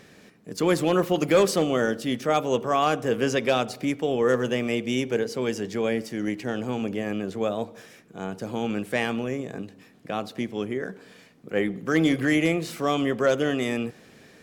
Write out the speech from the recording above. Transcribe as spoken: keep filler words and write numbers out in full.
It's always wonderful to go somewhere, to travel abroad, to visit God's people wherever they may be, but it's always a joy to return home again as well, uh, to home and family and God's people here. But I bring you greetings from your brethren in